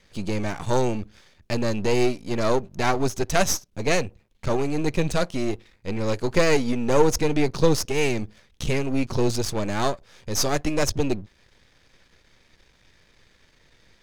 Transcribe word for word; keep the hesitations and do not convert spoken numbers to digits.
game at home. And then they, you know, that was the test again, going into Kentucky. And you're like, okay, you know it's going to be a close game. Can we close this one out? And so I think that's been the